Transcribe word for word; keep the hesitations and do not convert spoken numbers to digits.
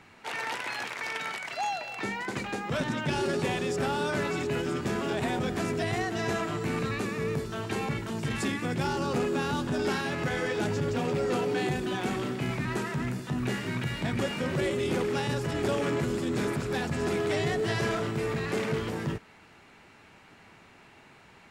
Well, she got her daddy's car and she's cruising through the hammock standing. Since she forgot all about the library like she told her old man now. And with the radio blasting, going cruising just as fast as we can now.